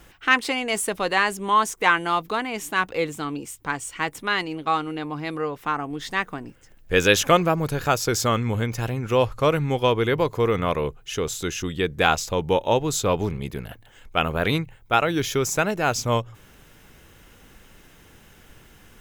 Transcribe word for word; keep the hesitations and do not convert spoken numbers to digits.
همچنین استفاده از ماسک در ناوگان اسنپ الزامی است. پس حتما این قانون مهم رو فراموش نکنید. پزشکان و متخصصان مهمترین راهکار مقابله با کرونا رو شستشوی دست‌ها با آب و صابون میدونن. بنابراین برای شستن دست‌ها